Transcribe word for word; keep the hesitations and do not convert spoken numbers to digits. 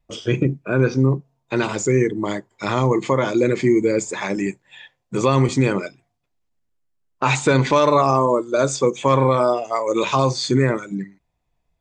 انا شنو؟ انا حسير معك اهاوى الفرع اللي انا فيه ده هسه حاليا. نظامه شنو يا معلم؟ احسن فرع ولا اسفل فرع ولا الحاصل شنو يا معلم؟